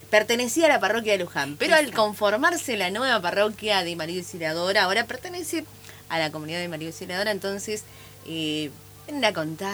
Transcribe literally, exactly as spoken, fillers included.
pertenecía a la parroquia de Luján, pero al conformarse la nueva parroquia de María Auxiliadora, ahora pertenece a la comunidad de María Auxiliadora, entonces eh, ven a contar